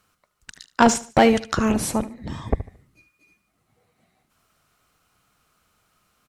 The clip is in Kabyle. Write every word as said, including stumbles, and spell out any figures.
Azeṭṭa yeqqerṣen.